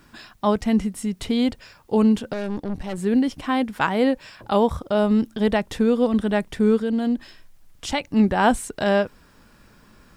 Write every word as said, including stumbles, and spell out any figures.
Authentizität und ähm, um Persönlichkeit, weil auch ähm, Redakteure und Redakteurinnen checken das, äh,